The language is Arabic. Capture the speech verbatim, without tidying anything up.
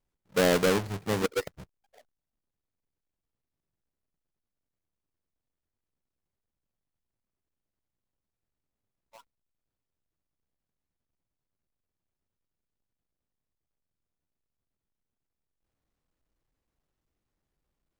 ده ده وجهة نظر.